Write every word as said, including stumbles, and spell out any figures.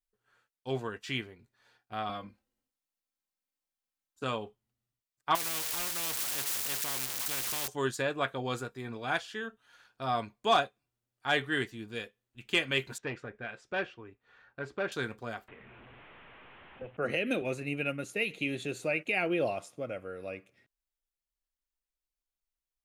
overachieving. Um, so I don't know. I don't know if, if, if I'm going to call for his head like I was at the end of last year. Um, but I agree with you that you can't make mistakes like that, especially, especially in a playoff game. Well, for him, it wasn't even a mistake. He was just like, yeah, we lost, whatever. Like,